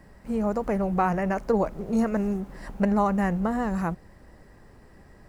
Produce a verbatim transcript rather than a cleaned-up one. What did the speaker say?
พี่เขาต้องไปโรงพยาบาลแล้วนะตรวจเนี่ยมันมันรอนานมากค่ะ